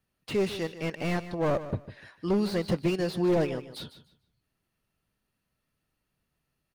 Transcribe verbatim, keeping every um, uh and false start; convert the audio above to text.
competition in Antwerp, losing to Venus Williams.